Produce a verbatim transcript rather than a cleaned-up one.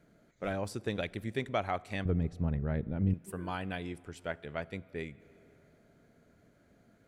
But I also think, like, if you think about how Canva makes money, right? I mean, from my naive perspective, I think they